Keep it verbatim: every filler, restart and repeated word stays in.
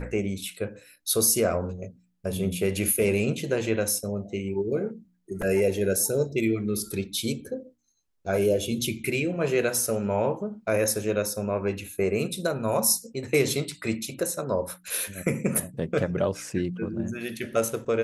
característica social, né? A gente é diferente da geração anterior, e daí a geração anterior nos critica, aí a gente cria uma geração nova, aí essa geração nova é diferente da nossa, e daí a gente critica essa nova. É, é quebrar o ciclo, Às vezes né? a gente passa por